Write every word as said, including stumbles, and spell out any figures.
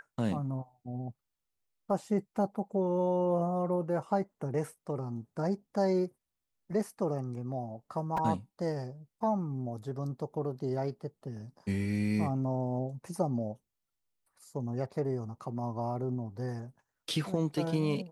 はい。あの、私行ったところで入ったレストラン、大体レストランにも構っはい。て、パンも自分のところで焼いてて、あええ、の、ピザもその焼けるような窯があるので、基本大体、的に